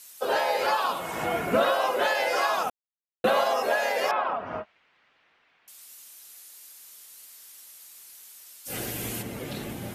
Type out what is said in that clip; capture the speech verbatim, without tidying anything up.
Layoff! No layoff! No layoff!